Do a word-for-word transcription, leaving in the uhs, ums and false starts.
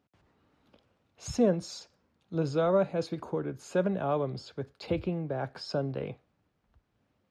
Since, Lazzara has recorded seven albums with Taking Back Sunday.